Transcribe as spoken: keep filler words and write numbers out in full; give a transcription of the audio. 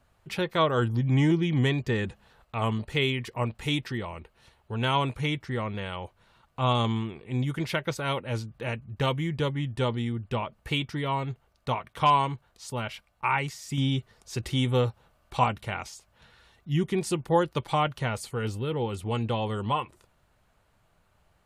check out our newly minted um, page on Patreon. We're now on Patreon now. Um, and you can check us out as at w w w dot patreon dot com slash I C Sativa podcast. You can support the podcast for as little as one dollar a month.